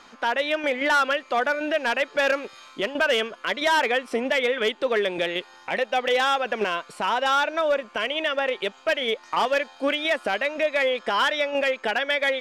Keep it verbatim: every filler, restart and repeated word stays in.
தடையும் இல்லாமல் தொடர்ந்து நடைபெறும் என்பதையும் அடியார்கள் சிந்தையில் வைத்துக் கொள்ளுங்கள். அடுத்தபடியா பார்த்தோம்னா, சாதாரண ஒரு தனிநபர் எப்படி அவருக்குரிய சடங்குகள், காரியங்கள், கடமைகள்